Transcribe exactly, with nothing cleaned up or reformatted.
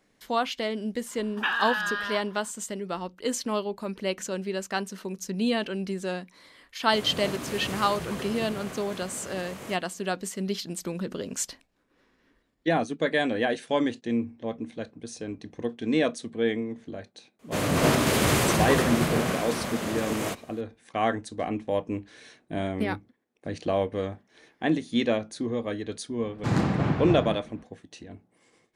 vorstellen, ein bisschen ah. aufzuklären, was das denn überhaupt ist, Neurokomplexe und wie das Ganze funktioniert und diese Schaltstelle zwischen Haut und Gehirn und so, dass, äh, ja, dass du da ein bisschen Licht ins Dunkel bringst. Ja, super gerne. Ja, ich freue mich, den Leuten vielleicht ein bisschen die Produkte näher zu bringen, vielleicht auch zwei Produkte auszuprobieren, auch alle Fragen zu beantworten. Ähm, ja. Weil ich glaube, eigentlich jeder Zuhörer, jede Zuhörerin kann wunderbar davon profitieren.